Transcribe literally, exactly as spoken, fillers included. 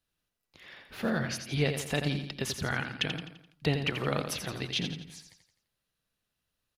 First, he had studied Esperanto, then the world's religions.